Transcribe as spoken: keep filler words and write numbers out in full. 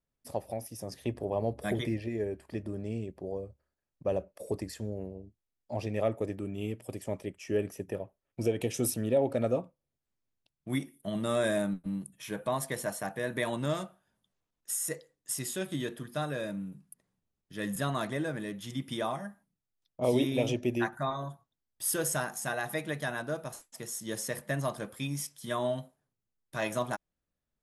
en France, il s'inscrit pour vraiment Ok. protéger euh, toutes les données et pour euh, bah, la protection en général quoi, des données, protection intellectuelle, et cetera. Vous avez quelque chose de similaire au Canada? Oui, on a, euh, je pense que ça s'appelle, ben on a, c'est c'est sûr qu'il y a tout le temps le, je le dis en anglais là, mais le G D P R, Ah oui, qui est l'R G P D. l'accord. Puis ça, ça, ça l'affecte le Canada parce que s'il y a certaines entreprises qui ont, par exemple,